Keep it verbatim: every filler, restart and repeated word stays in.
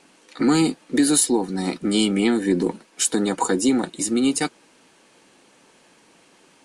Мы, безусловно, не имеем в виду, что необходимо изменить Акт.